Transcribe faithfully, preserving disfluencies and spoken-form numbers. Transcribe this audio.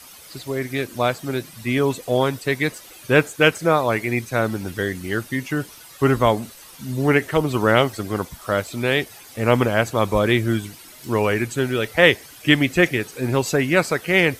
Is this way to get last minute deals on tickets? That's that's not like any time in the very near future. But if I, when it comes around, because I'm going to procrastinate, and I'm going to ask my buddy who's related to him, be like, hey, give me tickets. And he'll say, yes, I can.